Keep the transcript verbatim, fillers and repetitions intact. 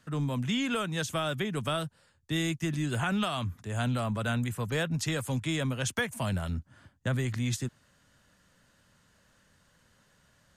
du om ligeløn? Jeg svarede, ved du hvad? Det er ikke det, livet handler om. Det handler om, hvordan vi får verden til at fungere med respekt for hinanden. Jeg vil ikke ligestille.